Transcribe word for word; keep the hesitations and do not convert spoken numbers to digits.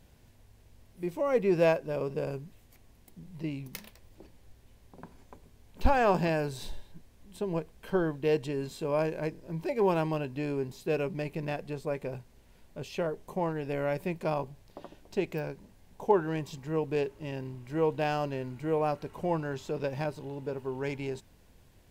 Before I do that, though, the the tile has somewhat curved edges, so I, I, I'm thinking what I'm going to do, instead of making that just like a, a sharp corner there, I think I'll take a quarter inch drill bit and drill down and drill out the corners so that it has a little bit of a radius.